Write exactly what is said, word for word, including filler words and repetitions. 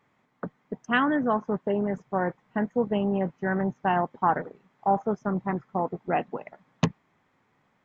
The town is also famous for its Pennsylvania German-style pottery, also sometimes called redware.